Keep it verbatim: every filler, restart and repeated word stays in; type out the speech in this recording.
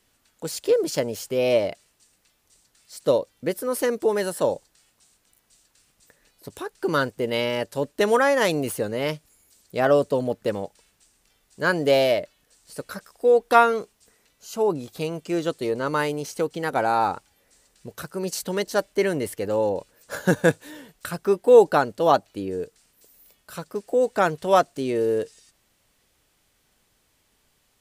こう四間飛車にしてちょっと別の戦法を目指そう。そうパックマンってね取ってもらえないんですよね、やろうと思っても。なんでちょっと角交換将棋研究所という名前にしておきながらもう角道止めちゃってるんですけど角交換とはっていう角交換とはっていう